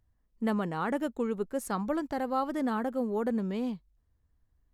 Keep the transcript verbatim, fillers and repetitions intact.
நம்ம நாடகக் குழுவுக்கு சம்பளம் தரவாவது நாடகம் ஓடணுமே.